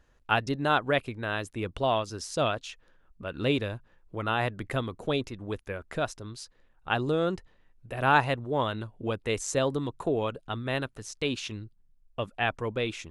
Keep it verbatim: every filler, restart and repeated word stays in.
I did not recognize the applause as such, but later, when I had become acquainted with their customs, I learned that I had won what they seldom accord a manifestation of approbation.